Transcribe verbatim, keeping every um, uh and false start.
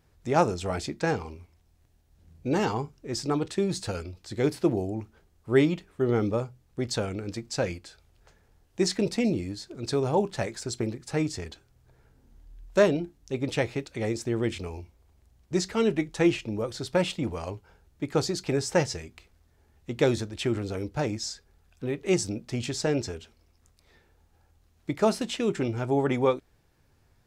The others write it down. Now it's number two's turn to go to the wall, read, remember, return and dictate. This continues until the whole text has been dictated. Then they can check it against the original. This kind of dictation works especially well because it's kinesthetic. It goes at the children's own pace and it isn't teacher-centred. Because the children have already worked